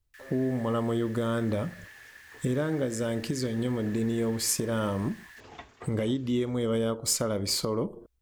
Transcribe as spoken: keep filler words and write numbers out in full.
kuwummula mu Uganda era nga za nkizo nnyo mu ddiini y'Obusiraamu nga Eid emu eba ya kusala bisolo